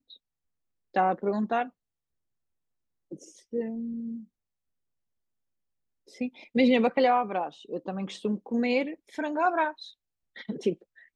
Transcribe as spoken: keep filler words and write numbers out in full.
Estava a perguntar se. Sim, imagina bacalhau à Brás. Eu também costumo comer frango à Brás. Tipo,